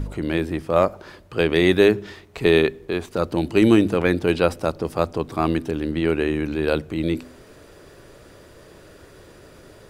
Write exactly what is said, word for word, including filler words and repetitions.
Pochi mesi fa prevede che è stato un primo intervento, è già stato fatto tramite l'invio degli alpini.